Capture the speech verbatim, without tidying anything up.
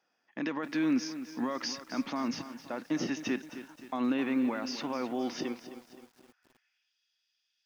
And there were dunes, rocks and plants that insisted on living where survival seemed